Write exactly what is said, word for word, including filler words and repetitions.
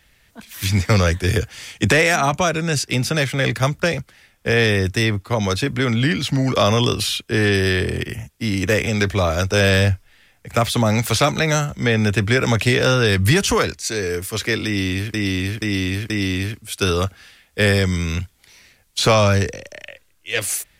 Vi nævner ikke det her. I dag er Arbejdernes Internationale Kampdag. Det kommer til at blive en lille smule anderledes i dag, end det plejer. Der er knap så mange forsamlinger, men det bliver der markeret virtuelt forskellige i, i, i steder. Så jeg